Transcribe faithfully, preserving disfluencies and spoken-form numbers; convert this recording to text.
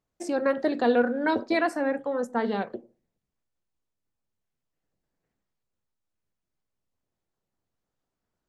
Impresionante el calor. No quiero saber cómo está allá.